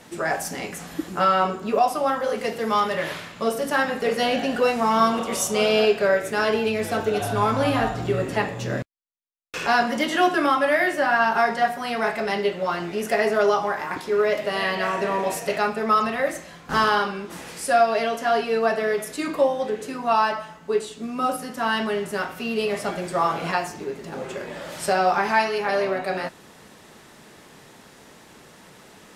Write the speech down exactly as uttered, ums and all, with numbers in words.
rat snakes. Um, you also want a really good thermometer. Most of the time, if there's anything going wrong with your snake or it's not eating or something, it's normally has to do with temperature. Um, the digital thermometers uh, are definitely a recommended one. These guys are a lot more accurate than uh, the normal stick-on thermometers. Um, so it'll tell you whether it's too cold or too hot, which most of the time when it's not feeding or something's wrong, it has to do with the temperature. So I highly, highly recommend